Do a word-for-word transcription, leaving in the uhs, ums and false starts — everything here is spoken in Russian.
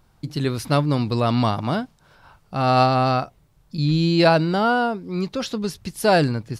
в основном была мама, а, и она не то чтобы специально, ты